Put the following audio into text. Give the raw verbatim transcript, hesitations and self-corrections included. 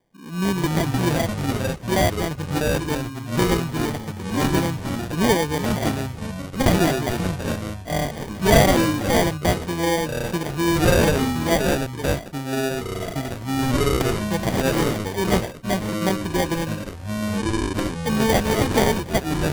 مين اللي فيها لا لا